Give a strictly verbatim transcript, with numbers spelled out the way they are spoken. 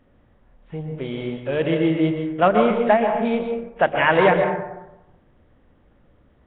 สิ้นปีเออดีดีดีแล้วนี่ได้ที่จัดงานหรือยัง